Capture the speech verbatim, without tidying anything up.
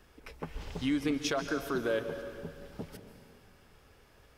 Using Chucker for the